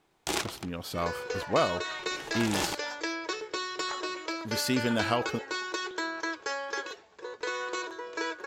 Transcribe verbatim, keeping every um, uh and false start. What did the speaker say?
trusting yourself as well is receiving the help